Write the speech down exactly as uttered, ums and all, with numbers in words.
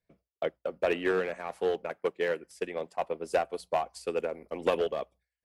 a, about a year and a half old MacBook Air that's sitting on top of a Zappos box so that I'm, I'm leveled up.